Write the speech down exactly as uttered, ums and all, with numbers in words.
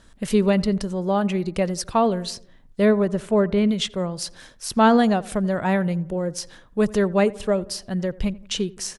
If he went into the laundry to get his collars, there were the four Danish girls, smiling up from their ironing boards, with their white throats and their pink cheeks.